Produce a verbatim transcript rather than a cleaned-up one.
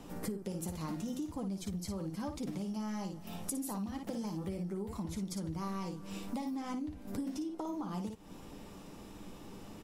คือเป็นสถานที่ที่คนในชุมชนเข้าถึงได้ง่ายจึงสามารถเป็นแหล่งเรียนรู้ของชุมชนได้ดังนั้นพื้นที่เป้าหมาย